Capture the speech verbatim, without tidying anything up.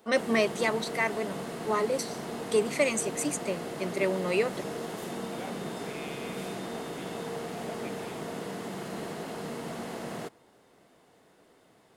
Me metí a buscar, bueno, ¿cuál es qué diferencia existe entre uno y otro?